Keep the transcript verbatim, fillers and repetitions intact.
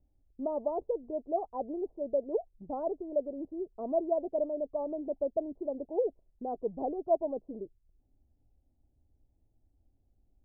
మా వాట్సాప్ గ్రూప్లో అడ్మినిస్ట్రేటర్లు భారతీయుల గురించి అమర్యాదకరమైన కామెంట్లు పెట్టనిచ్చినందుకు నాకు భలే కోపం వచ్చింది.